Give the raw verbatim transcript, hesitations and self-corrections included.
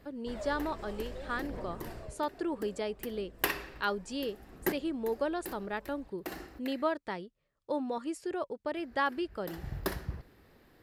ନିଜାମ ଅଲି ଖାନଙ୍କ ଶତ୍ରୁ ହୋଇଯାଇଥିଲେ, ଆଉ ଯିଏ ସେହି ମୋଗଲ ସମ୍ରାଟଙ୍କୁ ନିବର୍ତ୍ତାଇ ଓ ମହୀଶୂର ଉପରେ ଦାବି କରି